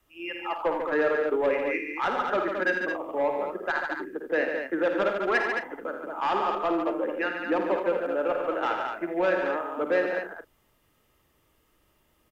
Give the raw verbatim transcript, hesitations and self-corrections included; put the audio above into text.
أقوى خيار الروايتين على الأقل بفرق الأصوات بتاعت الاستفتاء. إذا فرق واحد على الأقل مبدئيا ينتصر الرقم الأعلى في مواجهة ما بين